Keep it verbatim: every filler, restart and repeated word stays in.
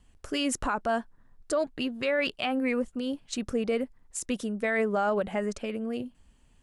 "Please, Papa, don't be very angry with me," she pleaded, speaking very low and hesitatingly.